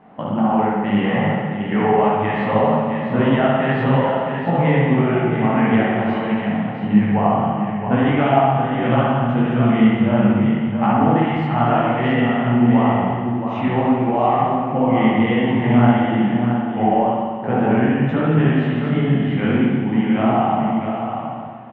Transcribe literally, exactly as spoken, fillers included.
나올 때에 여호와께서 너희 앞에서 홍해 물을 막으려 하시며 일과 너희가 연한 저쪽에 있는 아모리 사람의 군과 시온과 옥에게 행하니 곧 그들을 전멸시킨 일을 우리가